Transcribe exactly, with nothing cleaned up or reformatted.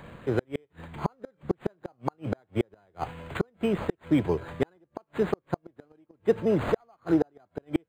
के जरिए hundred percent का मनी बैक दिया जाएगा। छब्बीस पीपल यानी कि पच्चीस और छब्बीस जनवरी को जितनी ज्यादा खरीदारी आप करेंगे